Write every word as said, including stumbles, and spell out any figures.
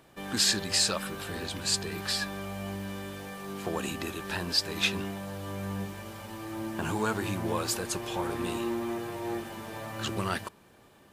The city suffered for his mistakes, for what he did at Penn Station. And whoever he was, that's a part of me. Because when I